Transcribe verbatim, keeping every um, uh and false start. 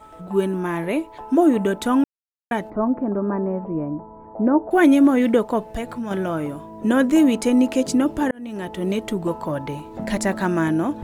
gwen mare moyudo tong' ratong' kendo mane rieny. Nokwanye moyudo kopek moloyo. Nodhi wite nikech noparo ni ng'ato ne tugo kode. Kata kamano,